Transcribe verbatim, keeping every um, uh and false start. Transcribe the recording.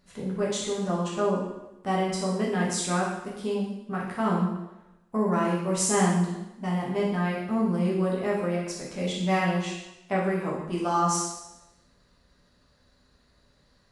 in which to indulge hope that until midnight struck the king might come, or write or send, then at midnight only would every expectation vanish, every hope be lost.